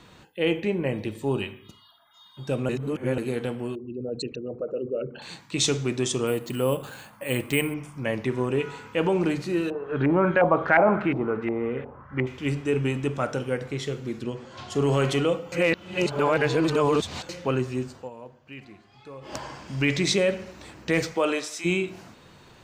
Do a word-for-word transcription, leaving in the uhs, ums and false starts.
Eighteen ninety ফোরে তো আমরা এটা বোঝানোর চেষ্টা করলাম পাতারঘাট কৃষক বিদ্রোহ শুরু হয়েছিল এইটিন নাইনটি ফোরে এবং রিজনটা বা কারণ কী ছিল যে ব্রিটিশদের বিরুদ্ধে পাতারঘাট কৃষক বিদ্রোহ শুরু হয়েছিল পলিসিস অফ ব্রিটিশ। তো ব্রিটিশের ট্যাক্স পলিসি